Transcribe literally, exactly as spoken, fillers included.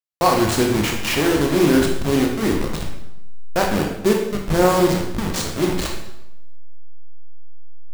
Father said we should share the wieners between the three of us. That meant fifty pounds apiece at least.